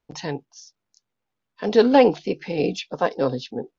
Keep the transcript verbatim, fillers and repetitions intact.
contents, and a lengthy page of acknowledgement.